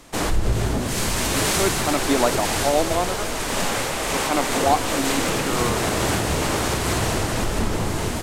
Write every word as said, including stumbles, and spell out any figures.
could kind of be like a hall monitor, kind of watching, make sure